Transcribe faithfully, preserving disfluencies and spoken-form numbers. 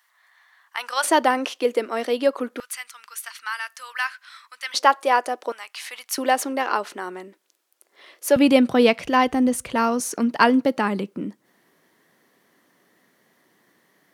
Ein großer Dank gilt dem Euregio Kulturzentrum Gustav Mahler Toblach und dem Stadttheater Bruneck für die Zulassung der Aufnahmen, sowie den Projektleitern des Klaus und allen Beteiligten.